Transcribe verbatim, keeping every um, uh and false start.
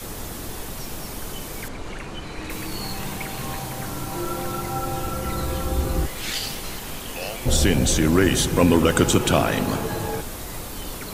Since erased from the records of time,